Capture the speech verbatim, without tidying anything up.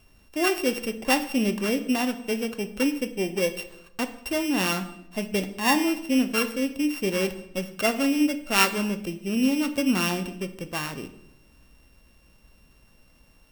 forces to question the great metaphysical principle which, up till now, has been almost universally considered as governing the problem of the union of the mind with the body.